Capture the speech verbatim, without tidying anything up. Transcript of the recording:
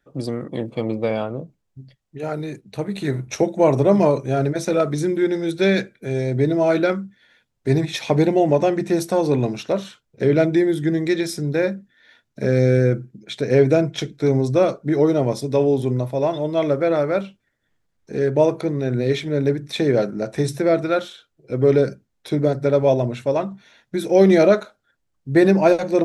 bizim ülkemizde yani. Yani tabii ki çok vardır ama yani mesela bizim düğünümüzde e, benim ailem benim hiç haberim olmadan bir testi hazırlamışlar. Evlendiğimiz günün gecesinde e, işte evden çıktığımızda bir oyun havası, davul zurna falan onlarla beraber e, Balkan'ın eline, eşimin eline bir şey verdiler. Testi verdiler. E, böyle tülbentlere bağlamış falan. Biz oynayarak benim ayaklarım